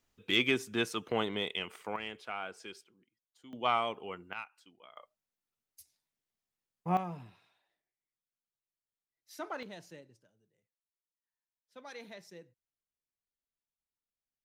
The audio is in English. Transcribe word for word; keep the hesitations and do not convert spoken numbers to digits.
biggest disappointment in franchise history. Too wild or not too wild? Ah. Somebody has said this the other day. Somebody has said